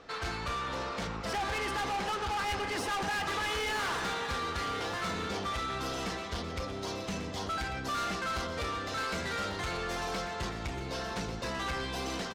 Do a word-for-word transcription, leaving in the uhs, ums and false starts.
Seu filho está voltando morrendo de saudade, Maninha.